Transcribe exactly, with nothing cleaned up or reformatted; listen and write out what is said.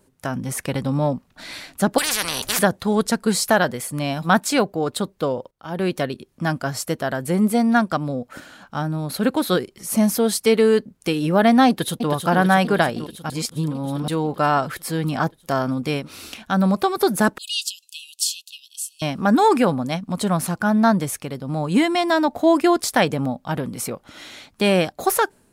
たんですけれども、ザポリージャにいざ到着したらですね、街をこうちょっと歩いたりなんかしてたら、全然なんかもうあのそれこそ戦争してるって言われないとちょっとわからないぐらい地震の情が普通にあったので、あのもともとザポリージャっていう地域はですね、まあ、農業もねもちろん盛んなんですけれども、有名なあの工業地帯でもあるんですよ。でコサッ